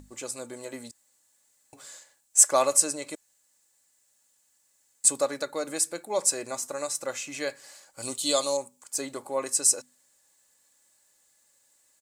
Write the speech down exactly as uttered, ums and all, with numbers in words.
současné by měly víc skládat se s někým. Jsou tady takové dvě spekulace. Jedna strana straší, že hnutí ANO chce jít do koalice s